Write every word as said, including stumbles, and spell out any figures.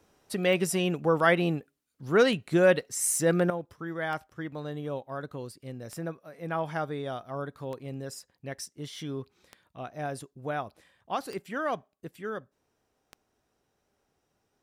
Magazine were writing really good seminal pre-wrath, premillennial articles in this. And, and I'll have a uh, article in this next issue uh, as well. Also, if you're a, if you're a